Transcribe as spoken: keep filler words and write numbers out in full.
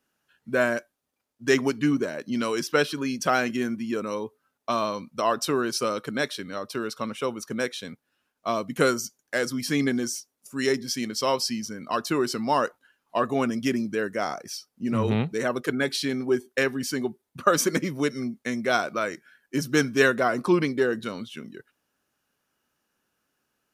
that they would do that, you know, especially tying in the, you know, um, the Arturas uh, connection, the Arturas Karnisovas connection, uh, because as we've seen in this free agency in this offseason, Arturas and Mark are going and getting their guys. You know, mm-hmm. they have a connection with every single person they went and, and got. Like, it's been their guy, including Derek Jones Junior